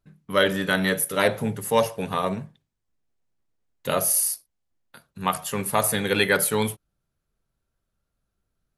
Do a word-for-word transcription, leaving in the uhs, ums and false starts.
weil sie dann jetzt drei Punkte Vorsprung haben. Das macht schon fast den Relegations...